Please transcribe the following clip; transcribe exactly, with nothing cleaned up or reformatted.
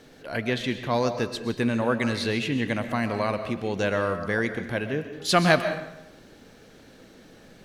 I guess you'd call it, that's within an organization, you're going to find a lot of people that are very competitive. Some have